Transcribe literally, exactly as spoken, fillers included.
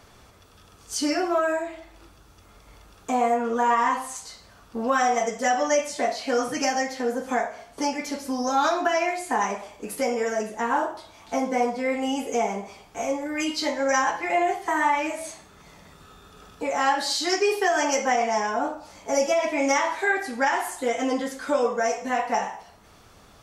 Two more. And last one. Now the double leg stretch, heels together, toes apart. Fingertips long by your side. Extend your legs out and bend your knees in. And reach and wrap your inner thighs. Your abs should be feeling it by now. And again, if your neck hurts, rest it and then just curl right back up.